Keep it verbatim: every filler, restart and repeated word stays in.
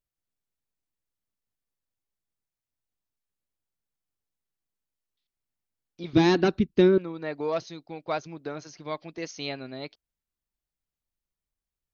E vai adaptando o negócio com, com as mudanças que vão acontecendo, né?